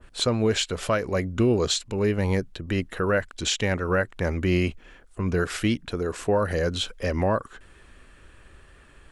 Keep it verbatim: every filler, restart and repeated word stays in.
Some wish to fight like duelists, believing it to be correct to stand erect and be, from their feet to their foreheads, a mark.